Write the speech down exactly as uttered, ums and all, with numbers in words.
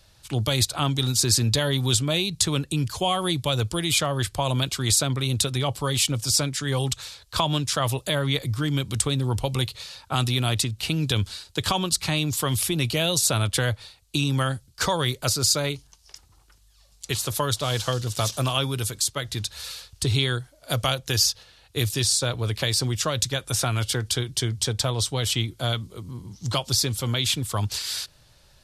based ambulances in Derry was made to an inquiry by the British Irish Parliamentary Assembly into the operation of the century-old Common Travel Area Agreement between the Republic and the United Kingdom. The comments came from Fine Gael Senator Emer Curry. As I say, it's the first I had heard of that, and I would have expected to hear about this if this uh, were the case. And we tried to get the senator to, to, to tell us where she uh, got this information from.